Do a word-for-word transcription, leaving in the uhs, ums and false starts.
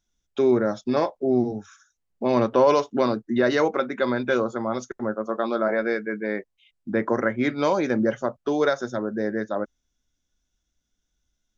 Duras, ¿no? Uf. Bueno, todos los, bueno, ya llevo prácticamente dos semanas que me está tocando el área de, de, de, de corregir, ¿no? Y de enviar facturas, de saber, de, de saber